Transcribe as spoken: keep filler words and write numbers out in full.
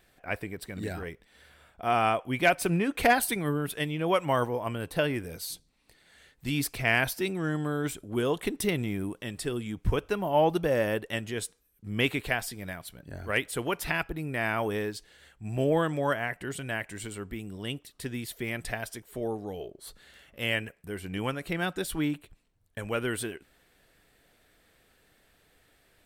I think it's going to be yeah. great. Uh, we got some new casting rumors, and you know what, Marvel? I'm going to tell you this. These casting rumors will continue until you put them all to bed and just make a casting announcement, yeah. right? So what's happening now is more and more actors and actresses are being linked to these Fantastic Four roles. And there's a new one that came out this week, and whether it's